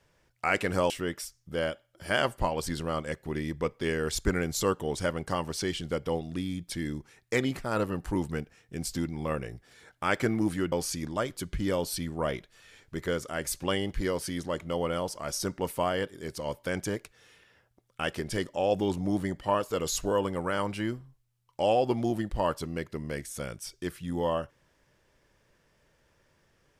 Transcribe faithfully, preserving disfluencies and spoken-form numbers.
I can help districts that have policies around equity, but they're spinning in circles, having conversations that don't lead to any kind of improvement in student learning. I can move your P L C light to P L C right because I explain P L Cs like no one else. I simplify it. It's authentic. I can take all those moving parts that are swirling around you, all the moving parts, and make them make sense. If you are